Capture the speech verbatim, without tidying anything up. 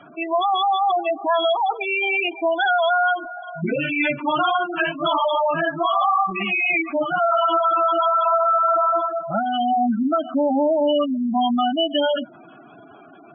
دیوان کلامی کنم گریه کنم رضا رضا می کنم. رحم کن با من در